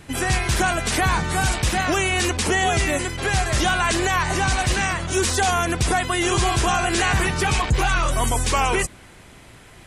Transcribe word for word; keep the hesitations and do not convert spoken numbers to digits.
Color cop, we in the building. Y'all are not. You showing the paper, you gon' ball or not. Bitch, I'm a boss. I'm a boss.